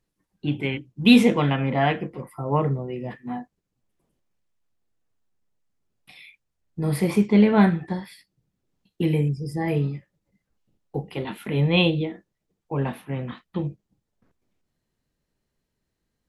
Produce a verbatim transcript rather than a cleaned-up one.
y te dice con la mirada que por favor no digas nada. No sé si te levantas y le dices a ella, o que la frene ella, o la frenas tú.